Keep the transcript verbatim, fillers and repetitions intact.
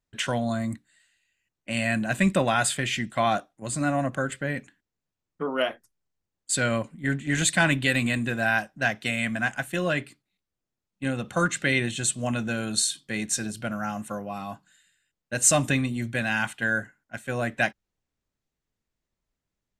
trolling. And I think the last fish you caught, wasn't that on a perch bait? Correct. So you're you're just kind of getting into that that game, and I, I feel like, you know, the perch bait is just one of those baits that has been around for a while. That's something that you've been after. I feel like that